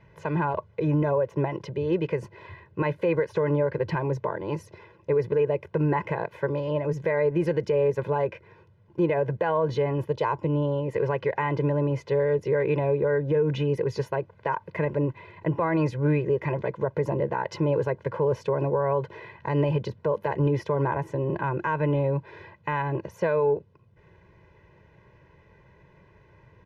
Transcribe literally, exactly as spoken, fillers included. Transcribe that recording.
somehow you know it's meant to be, because my favorite store in New York at the time was Barney's. It was really like the mecca for me. And it was very, these are the days of like, you know, the Belgians, the Japanese. It was like your Ann Millimeisters, your, you know, your Yojis. It was just like that kind of, and, and Barney's really kind of like represented that to me. It was like the coolest store in the world. And they had just built that new store in Madison um, Avenue. And so